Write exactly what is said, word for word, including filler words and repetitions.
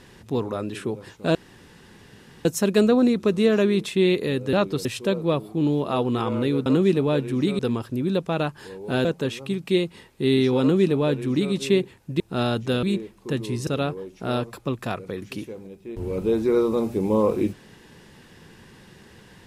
پور وړاندې شو. څرګندونې په دې اړه وی چې د راتو شته غواخونو او نامنیو د نوې لوا جوړیږي د مخنیوي لپاره تشکیل کې یو نوې لوا جوړیږي چې د وی تجهیز سره خپل کار پیل کړي.